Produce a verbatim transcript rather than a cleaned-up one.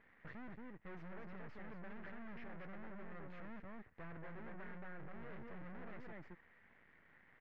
هزاره که برای برای مشاوره ما درباره بندرهای احتمالی رسید